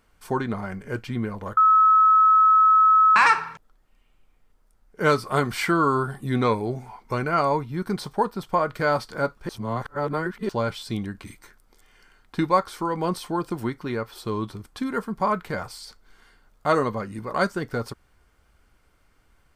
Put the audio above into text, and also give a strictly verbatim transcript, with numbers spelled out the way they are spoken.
forty-nine at gmail dot com. As I'm sure you know by now, you can support this podcast at patreon slash senior geek. Two bucks for a month's worth of weekly episodes of two different podcasts. I don't know about you, but I think that's a